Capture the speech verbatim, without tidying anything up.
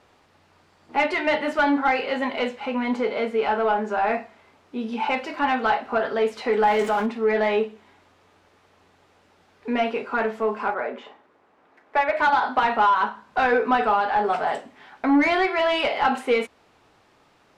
I have to admit this one probably isn't as pigmented as the other ones though. You have to kind of like put at least two layers on to really make it quite a full coverage. Favorite colour by far. Oh my god, I love it. I'm really really obsessed.